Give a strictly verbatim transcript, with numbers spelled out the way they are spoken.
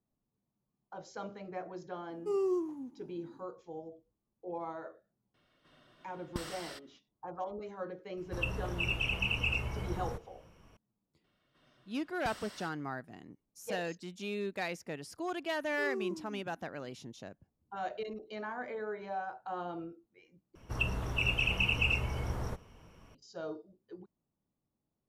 of something that was done Ooh. to be hurtful or out of revenge. I've only heard of things that have done to be helpful. You grew up with John Marvin. So yes. Did you guys go to school together? Ooh. I mean, tell me about that relationship. Uh, in, in our area, um, so we